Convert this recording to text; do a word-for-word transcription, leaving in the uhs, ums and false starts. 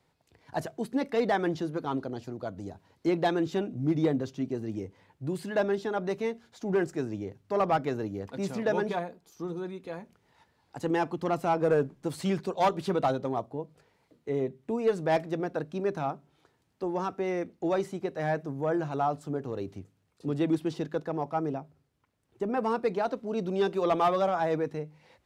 अच्छा, उसने कई डायमेंशंस पे काम करना शुरू कर दिया। एक डायमेंशन मीडिया इंडस्ट्री के जरिए, दूसरी डायमेंशन आप देखें स्टूडेंट्स के जरिए, तलबा के जरिए, अच्छा, तीसरी डायमेंशन क्या है? स्टूडेंट्स के जरिए क्या है? अच्छा, मैं आपको थोड़ा सा अगर तफसील तो और पीछे बता देता हूँ आपको। टू इयर्स बैक जब मैं तुर्की में था तो वहाँ पे ओ आई सी के तहत वर्ल्ड हलाल समिट हो रही थी, मुझे भी उसमें शिरकत का मौका मिला। जब मैं वहाँ पे गया तो पूरी दुनिया के उलमा वगैरह आए हुए थे,